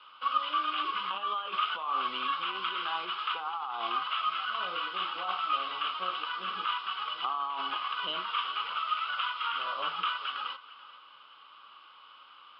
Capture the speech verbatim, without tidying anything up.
I like Barney. He's a nice guy. Oh, he's a big black man on the purpose. Um, him? No.